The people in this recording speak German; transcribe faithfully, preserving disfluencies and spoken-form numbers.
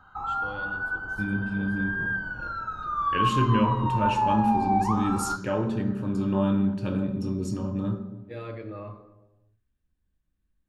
Steuern und so. Das finde ich auch sehr Mhm. cool. Ja. Ja, das stelle ich mir auch total spannend vor, so ein bisschen wie das Scouting von so neuen Talenten, so ein bisschen auch, ne? Ja, genau.